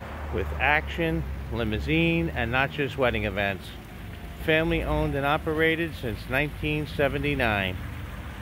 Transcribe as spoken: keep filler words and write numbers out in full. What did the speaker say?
with action, limousine, and not just wedding events. Family owned and operated since nineteen seventy-nine.